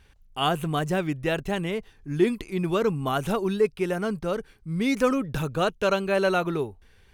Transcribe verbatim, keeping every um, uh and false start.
आज माझ्या विद्यार्थ्याने लिंक्डइनवर माझा उल्लेख केल्यानंतर मी जणू ढगात तरंगायला लागलो.